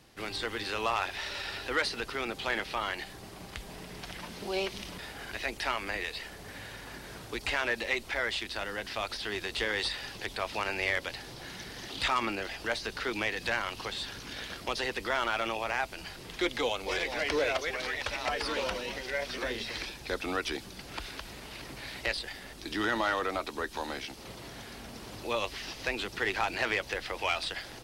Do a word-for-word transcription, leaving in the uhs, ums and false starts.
Everyone Cervity's alive. The rest of the crew and the plane are fine. Wade? I think Tom made it. We counted eight parachutes out of Red Fox three. The Jerry's picked off one in the air, but Tom and the rest of the crew made it down. Of course, once they hit the ground, I don't know what happened. Good going, Wade. Great. Great. Great. Great. Congratulations. Captain Ritchie. Yes, sir. Did you hear my order not to break formation? Well, things were pretty hot and heavy up there for a while, sir.